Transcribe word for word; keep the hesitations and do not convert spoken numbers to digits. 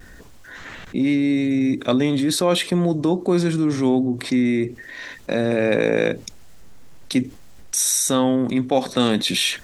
E além disso, eu acho que mudou coisas do jogo que, é, que são importantes.